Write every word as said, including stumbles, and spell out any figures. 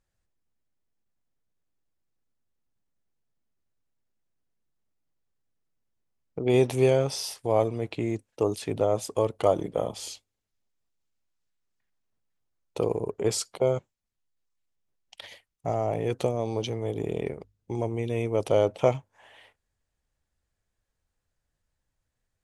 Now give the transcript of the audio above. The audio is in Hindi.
वेद व्यास, वाल्मीकि, तुलसीदास और कालिदास। तो इसका, हाँ ये तो मुझे मेरी मम्मी ने ही बताया था।